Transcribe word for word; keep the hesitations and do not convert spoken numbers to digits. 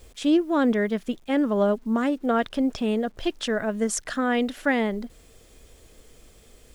She wondered if the envelope might not contain a picture of this kind friend.